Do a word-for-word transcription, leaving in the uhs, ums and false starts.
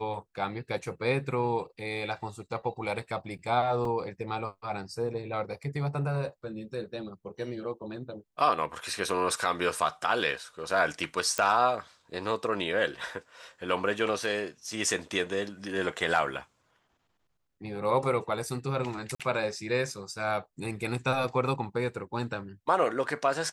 cambios que ha hecho Petro, eh, las consultas populares que ha aplicado, el tema de los aranceles. La verdad es que estoy bastante pendiente del tema. ¿Por qué, mi bro? Coméntame. Ah, no, porque es que son unos cambios fatales. O sea, el tipo está en otro nivel. El hombre, yo no sé si se entiende de, de lo que él habla. Mi bro, pero ¿cuáles son tus argumentos para decir eso? O sea, ¿en qué no estás de acuerdo con Petro? Cuéntame. Mano, lo que pasa es